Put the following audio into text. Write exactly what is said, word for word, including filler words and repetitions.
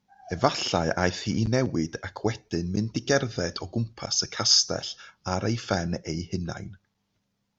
Efallai aeth hi i newid ac wedyn mynd i gerdded o gwmpas y castell ar ei phen ei hunain.